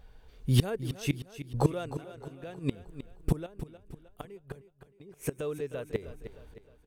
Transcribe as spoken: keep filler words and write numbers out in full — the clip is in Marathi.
ह्या दिवशी गुरांना गुंगांनी फुलांनी आणि घंटांनी सजवले जाते.